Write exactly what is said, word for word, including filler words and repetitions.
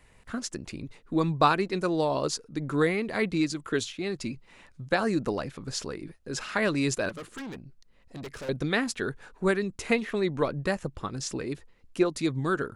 Constantine, who embodied into laws the grand ideas of Christianity, valued the life of a slave as highly as that of a freeman, and declared the master who had intentionally brought death upon a slave guilty of murder.